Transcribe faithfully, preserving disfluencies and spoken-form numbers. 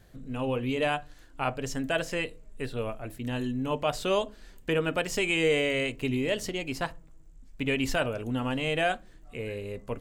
no volviera a presentarse. Eso al final no pasó, pero me parece que, que lo ideal sería quizás priorizar de alguna manera, eh, porque